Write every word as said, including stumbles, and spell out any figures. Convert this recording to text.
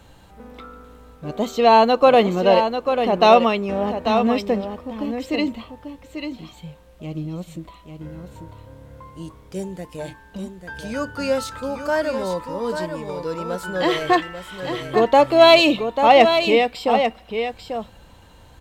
私はあの頃に戻る。片思いに終わったあの人に告白するんだ。人生をやり直すんだ。やり直すんだ。一点だけ記憶や思考回路も当時に戻りますのでご託はいい。早く契約しよう。早く契約しよう。